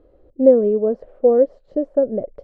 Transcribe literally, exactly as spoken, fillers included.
Millie was forced to submit.